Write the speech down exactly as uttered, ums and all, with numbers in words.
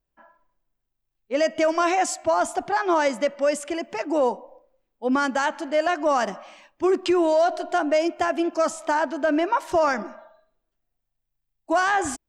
Ele tem uma resposta para nós, depois que ele pegou o mandato dele agora. Porque o outro também estava encostado da mesma forma. Quase